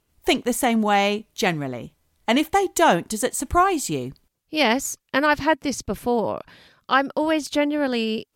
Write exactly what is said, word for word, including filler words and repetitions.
think the same way generally? And if they don't, does it surprise you? Yes, and I've had this before. I'm always generally